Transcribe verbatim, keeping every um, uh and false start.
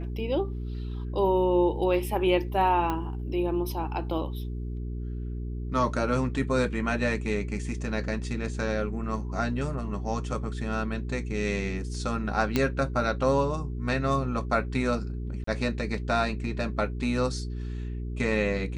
partido o, o es abierta, digamos, a, a todos? No, claro, es un tipo de primaria que, que existen acá en Chile hace algunos años, unos ocho aproximadamente, que son abiertas para todos, menos los partidos, la gente que está inscrita en partidos que,